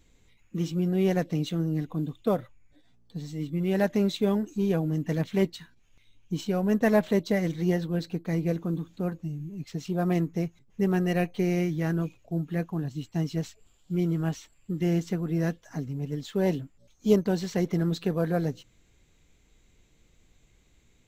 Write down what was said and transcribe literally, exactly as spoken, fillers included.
disminuye la tensión en el conductor. Entonces se disminuye la tensión y aumenta la flecha. Y si aumenta la flecha, el riesgo es que caiga el conductor de, excesivamente, de manera que ya no cumpla con las distancias mínimas de seguridad al nivel del suelo. Y entonces ahí tenemos que evaluar las